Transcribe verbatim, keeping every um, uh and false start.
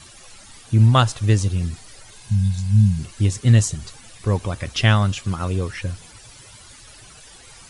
You must visit him. He is innocent, broke like a challenge from Alyosha.